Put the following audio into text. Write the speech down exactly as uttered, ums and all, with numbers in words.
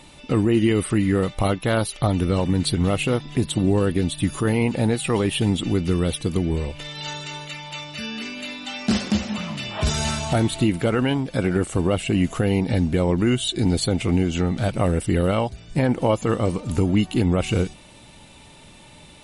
a Radio Free Europe podcast on developments in Russia, its war against Ukraine, and its relations with the rest of the world. I'm Steve Gutterman, editor for Russia, Ukraine, and Belarus in the Central Newsroom at R F E R L, and author of The Week in Russia.